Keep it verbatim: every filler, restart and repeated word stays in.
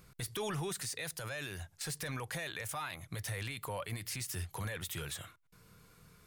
Hvis du vil huskes efter valget, så stem lokal erfaring med Tage Leegaard ind i Thisted kommunalbestyrelse.